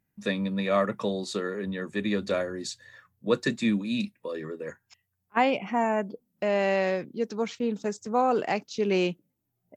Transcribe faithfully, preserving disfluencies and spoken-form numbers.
thing in the articles or in your video diaries. What did you eat while you were there? I had uh, Göteborgs Filmfestival actually